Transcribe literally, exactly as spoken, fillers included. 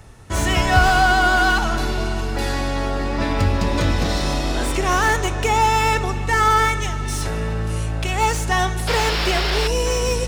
Señor, más grande que montañas que están frente a mí.